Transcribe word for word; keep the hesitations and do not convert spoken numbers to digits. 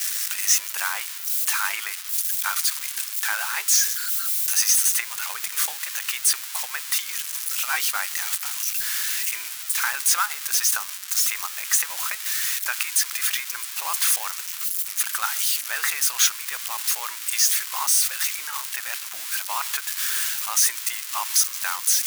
es sind drei Teile aufzugliedern. Teil eins, das ist das Thema der heutigen Folge, da geht es um Kommentieren, Reichweite aufbauen. In Teil zwei, das ist dann das Thema nächste Woche, da geht es um die verschiedenen Plattformen im Vergleich. Welche Social-Media-Plattform ist für was, welche Inhalte werden wo erwartet, was sind die Ups und Downs